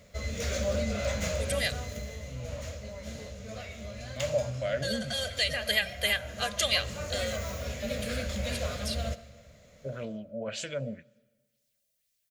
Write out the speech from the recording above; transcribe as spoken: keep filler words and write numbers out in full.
不重要。拿网团。呃呃，等一下，等一下，等一下，呃，重要，呃。就是我，我是个女。